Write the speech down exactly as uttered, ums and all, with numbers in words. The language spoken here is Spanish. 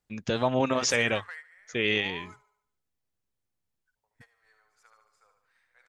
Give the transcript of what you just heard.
Entonces vamos uno cero. Sí, Me gustó, me gustó.